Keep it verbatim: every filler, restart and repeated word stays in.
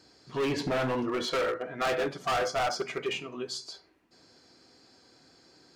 policeman on the reserve and identifies as a traditionalist.